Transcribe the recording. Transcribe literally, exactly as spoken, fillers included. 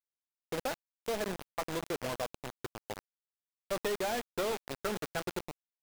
Okay, go ahead and look at more about temperature control. Okay, guys, so in terms of temperature control,